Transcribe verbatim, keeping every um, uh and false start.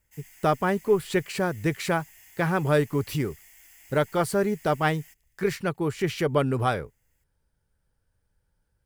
तपाईँको शिक्षा दीक्षा कहाँ भएको थियो र कसरी तपाईँ कृष्णको शिष्य बन्नुभयो?